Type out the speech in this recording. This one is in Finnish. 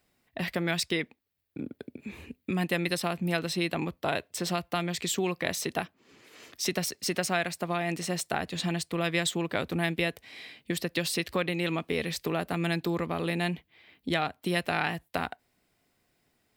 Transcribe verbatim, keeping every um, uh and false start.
ehkä myöskin, mä en tiedä mitä sä oot mieltä siitä, mutta että se saattaa myöskin sulkea sitä, sitä, sitä sairastavaa entisestään, että jos hänestä tulee vielä sulkeutuneempi, että just, että jos siitä kodin ilmapiiristä tulee tämmöinen turvallinen ja tietää, että